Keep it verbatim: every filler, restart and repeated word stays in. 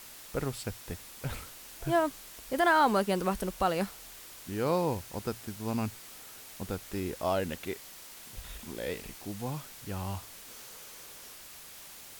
Perussetti. Joo. Ja tänä aamuakin on tapahtunut paljon. Joo. Otettiin tuota noin... Otettiin ainakin leirikuvaa ja...